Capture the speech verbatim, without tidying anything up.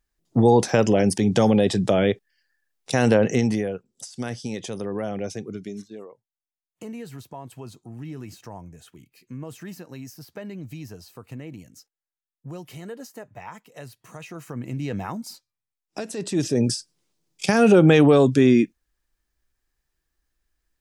world headlines being dominated by Canada and India smacking each other around, I think would have been zero. India's response was really strong this week, most recently suspending visas for Canadians. Will Canada step back as pressure from India mounts? I'd say two things. Canada may well be